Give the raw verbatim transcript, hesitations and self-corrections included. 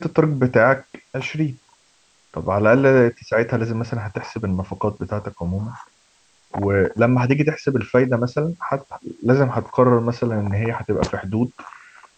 الطريق بتاعك عشرين. طب على الأقل ساعتها لازم مثلا هتحسب النفقات بتاعتك عموما، ولما هتيجي تحسب الفايدة مثلا هت... لازم هتقرر مثلا إن هي هتبقى في حدود